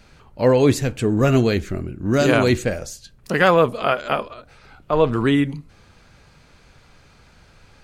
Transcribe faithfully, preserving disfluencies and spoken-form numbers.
or always have to run away from it, run yeah. away fast. Like I love, I, I, I love to read.